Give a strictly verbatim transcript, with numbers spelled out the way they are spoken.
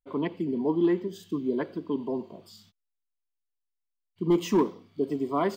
connecting the modulators to the electrical bond pads. To make sure that the device